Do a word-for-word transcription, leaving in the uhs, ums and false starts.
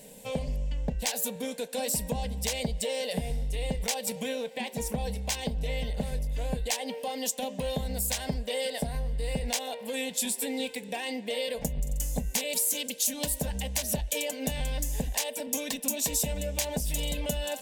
Я забыл, какой сегодня день недели. Вроде было пятница, вроде понедельник. Я не помню, что было на самом деле, но в чувства никогда не верю. Убей в себе чувства, это взаимно. Это будет лучше, чем в любом из фильмов.